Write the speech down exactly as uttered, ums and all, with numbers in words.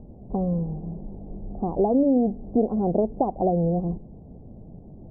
อ๋อค่ะแล้วมีกินอาหารรสจัดอะไรอย่างนี้ไหมคะ